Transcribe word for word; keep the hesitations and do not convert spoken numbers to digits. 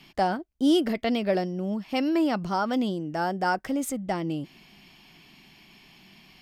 ತ ಈ ಘಟನೆಗಳನ್ನು ಹೆಮ್ಮೆಯ ಭಾವನೆಯಿಂದ ದಾಖಲಿಸಿದ್ದಾನೆ.